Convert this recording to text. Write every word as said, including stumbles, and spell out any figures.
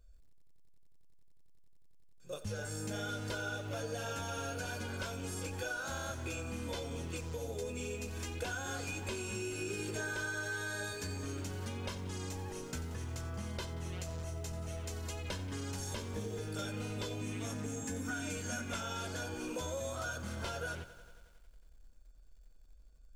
Baka nakapalaran ang sikapin mong tipunin, kaibigan. Subukan mong mabuhay, labanan mo at harap.